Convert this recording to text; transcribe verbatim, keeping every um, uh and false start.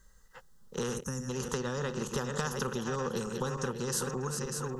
Eh, tendréis que ir a ver a Cristian Castro, que yo encuentro que es un